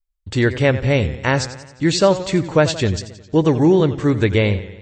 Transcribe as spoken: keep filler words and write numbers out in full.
to your campaign, ask yourself two questions. Will the rule improve the game?